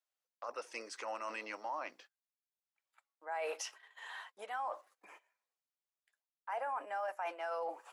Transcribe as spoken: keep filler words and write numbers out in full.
other things going on in your mind. Right. You know, I don't know if I know